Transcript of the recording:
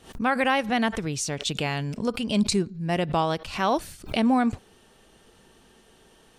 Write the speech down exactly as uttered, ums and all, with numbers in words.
Margaret, I've been at the research again, looking into metabolic health and more importantly,